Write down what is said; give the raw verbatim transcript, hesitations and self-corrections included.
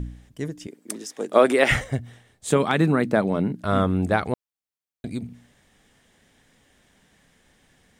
Give it to you. You just played that. Oh, yeah. So I didn't write that one. Um, that one... You,